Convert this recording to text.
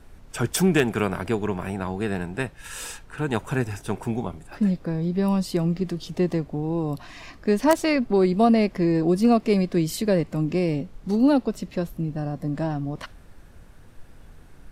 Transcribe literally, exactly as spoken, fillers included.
절충된 그런 악역으로 많이 나오게 되는데 그런 역할에 대해서 좀 궁금합니다. 그러니까요. 이병헌 씨 연기도 기대되고 그 사실 뭐 이번에 그 오징어 게임이 또 이슈가 됐던 게 무궁화 꽃이 피었습니다라든가 뭐